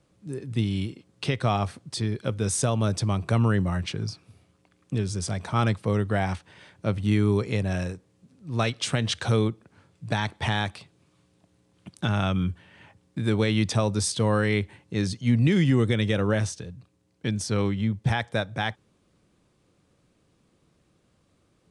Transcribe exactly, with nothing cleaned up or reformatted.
the, the kickoff to of the Selma to Montgomery marches. There's this iconic photograph of you in a light trench coat, backpack. Um, the way you tell the story is you knew you were going to get arrested. And so you packed that back.